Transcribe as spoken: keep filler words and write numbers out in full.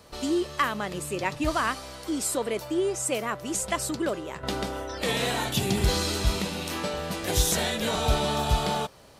ti amanecerá Jehová, y sobre ti será vista su gloria. He aquí el Señor.